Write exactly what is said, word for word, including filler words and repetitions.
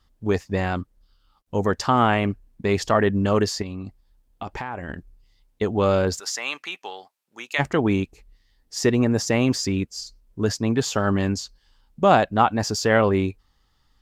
with them, over time, they started noticing a pattern. It was the same people week after week, sitting in the same seats, listening to sermons, but not necessarily